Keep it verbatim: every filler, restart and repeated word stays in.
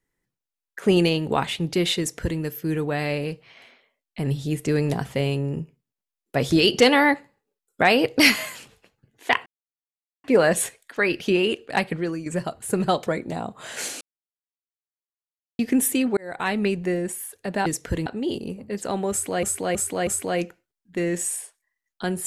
cleaning, washing dishes, putting the food away, and he's doing nothing. But he ate dinner, right? Fabulous. Great. He ate. I could really use some help right now. You can see where I made this about is putting up me. It's almost like, like, like, like this unspoken